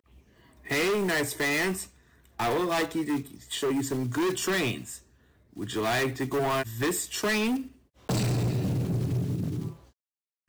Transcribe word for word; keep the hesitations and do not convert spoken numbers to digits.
Hey, nice fans. I would like you to show you some good trains. Would you like to go on this train?